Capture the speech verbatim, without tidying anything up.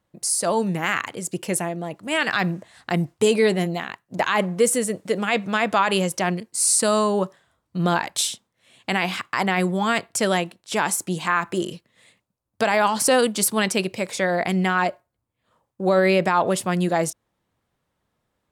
so mad is because I'm like, man, I'm I'm bigger than that. I, this isn't that my my body has done so much, and I and I want to like just be happy, but I also just want to take a picture and not worry about which one you guys